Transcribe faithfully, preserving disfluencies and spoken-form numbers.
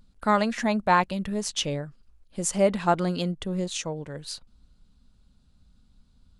Carling shrank back into his chair, his head huddling into his shoulders.